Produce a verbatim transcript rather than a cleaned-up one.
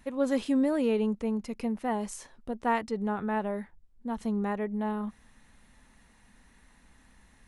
It was a humiliating thing to confess, but that did not matter. Nothing mattered now.